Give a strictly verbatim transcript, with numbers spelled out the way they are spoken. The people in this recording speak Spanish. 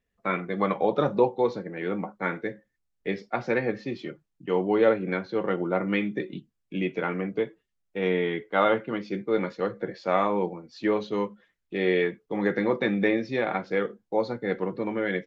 bastante. Bueno, otras dos cosas que me ayudan bastante es hacer ejercicio. Yo voy al gimnasio regularmente y literalmente eh, cada vez que me siento demasiado estresado o ansioso, que como que tengo tendencia a hacer cosas que de pronto no me benefician